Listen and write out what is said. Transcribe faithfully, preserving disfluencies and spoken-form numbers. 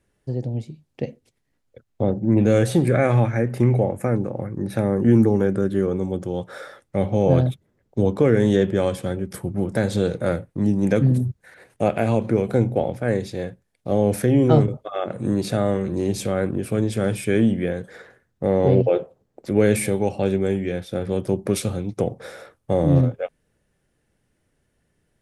这些东西。对。哦，你的兴趣爱好还挺广泛的哦。你像运动类的就有那么多，然后嗯我个人也比较喜欢去徒步，但是嗯，你你的嗯。呃爱好比我更广泛一些。然后非运动的哦。话，你像你喜欢，你说你喜欢学语言，嗯，对。我我也学过好几门语言，虽然说都不是很懂，嗯，嗯。